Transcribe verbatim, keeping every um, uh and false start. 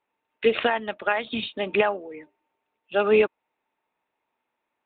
специально праздничный для Оли, чтобы ее